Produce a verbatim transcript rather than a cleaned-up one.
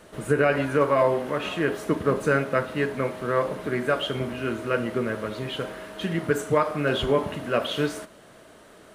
zrealizował właściwie w stu procentach jedną, która, o której zawsze mówi, że jest dla niego najważniejsza, czyli bezpłatne żłobki dla wszystkich.